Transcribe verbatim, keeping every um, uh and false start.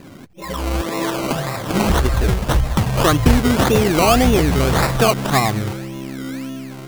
From B B C Learning English dot com.